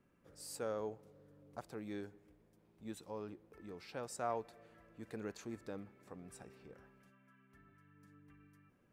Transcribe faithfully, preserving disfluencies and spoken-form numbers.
So after you use all your shells out, you can retrieve them from inside here.